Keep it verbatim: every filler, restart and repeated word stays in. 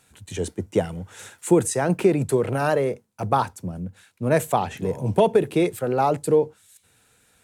tutti ci aspettiamo, forse anche ritornare a Batman non è facile, no. Un po' perché fra l'altro